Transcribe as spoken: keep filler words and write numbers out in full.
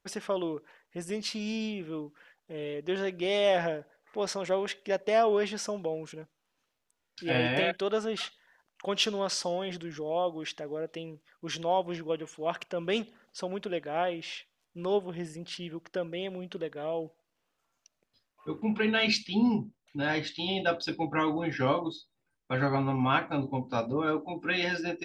você falou, Resident Evil, é, Deus da Guerra, pô, são jogos que até hoje são bons, né? E aí é. tem todas as continuações dos jogos, agora tem os novos de God of War, que também são muito legais, novo Resident Evil, que também é muito legal. Eu comprei na Steam, né? A Steam dá pra você comprar alguns jogos para jogar na máquina, no computador. Eu comprei Resident